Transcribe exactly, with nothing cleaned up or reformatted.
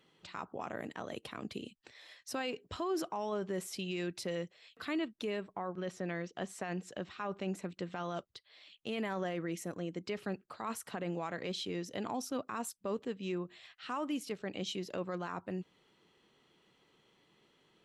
tap water in L A County. So I pose all of this to you to kind of give our listeners a sense of how things have developed in L A recently, the different cross-cutting water issues, and also ask both of you how these different issues overlap and